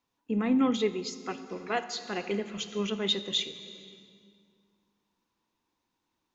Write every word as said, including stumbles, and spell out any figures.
I mai no els he vist pertorbats per aquella fastuosa vegetació.